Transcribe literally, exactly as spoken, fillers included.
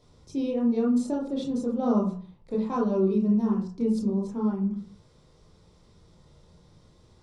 Tea and the unselfishness of love could hallow even that dismal time.